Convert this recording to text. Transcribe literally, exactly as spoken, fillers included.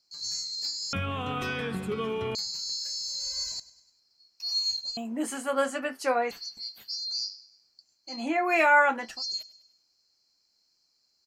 This is Elizabeth Joyce, and here we are on the twentieth.